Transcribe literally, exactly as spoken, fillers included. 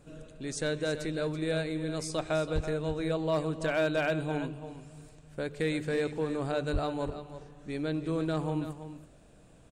لسادات الأولياء من الصحابة رضي الله تعالى عنهم، فكيف يكون هذا الأمر بمن دونهم؟